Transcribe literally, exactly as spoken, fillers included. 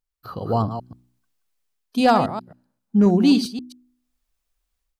渴望。第二，努力